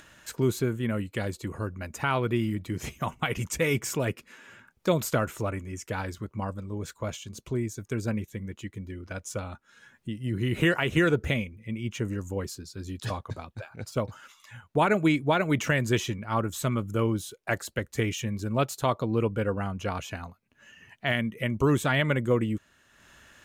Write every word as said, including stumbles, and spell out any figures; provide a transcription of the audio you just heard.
exclusive. You know, you guys do Herd Mentality. You do the Almighty Takes. Like, don't start flooding these guys with Marvin Lewis questions, please. If there's anything that you can do, that's uh, you, you hear. I hear the pain in each of your voices as you talk about that. So, why don't we why don't we transition out of some of those expectations and let's talk a little bit around Josh Allen. And and Bruce, I am going to go to you.